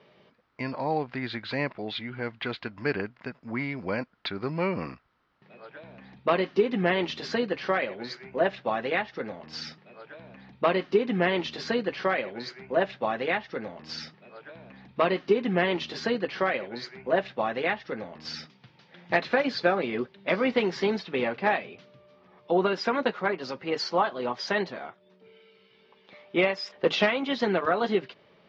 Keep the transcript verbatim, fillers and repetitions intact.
In all of these examples, you have just admitted that we went to the moon. But it did manage to see the trails left by the astronauts. But it did manage to see the trails left by the astronauts. But it did manage to see the trails left by the astronauts. At face value, everything seems to be okay, although some of the craters appear slightly off-center. Yes, the changes in the relative